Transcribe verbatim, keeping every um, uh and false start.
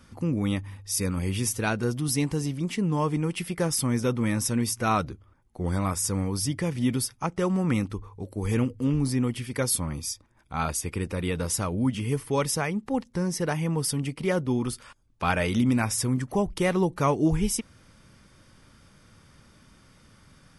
chikungunya, sendo registradas duzentas e vinte e nove notificações da doença no estado. Com relação ao Zika vírus, até o momento, ocorreram onze notificações. A Secretaria da Saúde reforça a importância da remoção de criadouros para a eliminação de qualquer local ou recipiente